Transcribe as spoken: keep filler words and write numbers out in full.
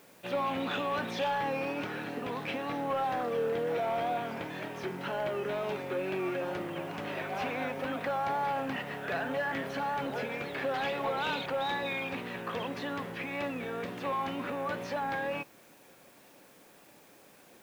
จงเข้าใจรู้แค่ว่าเวลาจะพาเราไปยังที่ต้องการการเดินทางที่เคยว่าไกลคงจะเพียงอยู่ตรงหัวใจ